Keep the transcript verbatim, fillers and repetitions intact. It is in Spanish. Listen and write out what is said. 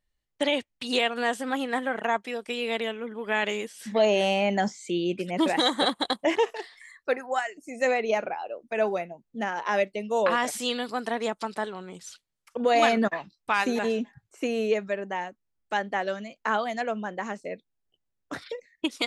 Tres piernas, ¿te imaginas lo rápido que llegaría a los lugares? Bueno, sí, tienes razón. Pero igual sí se vería raro. Pero bueno, nada, a ver, tengo otra. Ah, sí, no encontraría pantalones. Bueno, bueno sí, sí, es verdad. Pantalones. Ah, bueno, los mandas a hacer.